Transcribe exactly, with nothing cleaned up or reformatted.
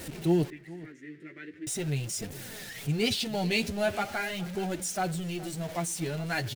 tem que fazer um trabalho com excelência. E neste momento não é pra estar em porra de Estados Unidos não passeando na